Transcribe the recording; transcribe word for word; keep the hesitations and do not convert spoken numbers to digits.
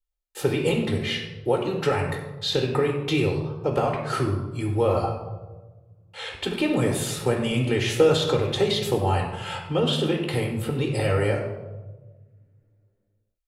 For the English, what you drank said a great deal about who you were. To begin with, when the English first got a taste for wine, most of it came from the area